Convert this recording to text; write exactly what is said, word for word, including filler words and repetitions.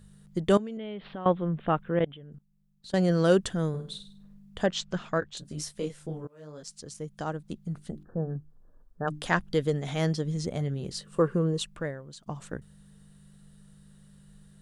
The Domine salvum fac regem, sung in low tones, touched the hearts of these faithful royalists as they thought of the infant king, now captive in the hands of his enemies, for whom this prayer was offered.